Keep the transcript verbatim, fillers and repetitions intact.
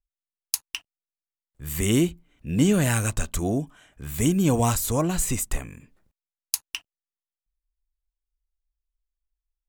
Thĩ nĩyo ya gatatũ thĩinĩ wa solar system.